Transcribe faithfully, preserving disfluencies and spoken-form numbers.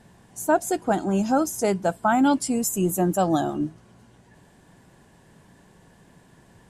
Subsequently hosted the final two seasons alone.